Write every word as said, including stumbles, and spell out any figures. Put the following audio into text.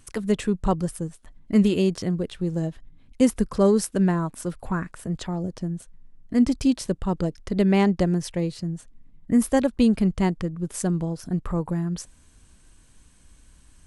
of the true publicist in the age in which we live is to close the mouths of quacks and charlatans, and to teach the public to demand demonstrations instead of being contented with symbols and programs.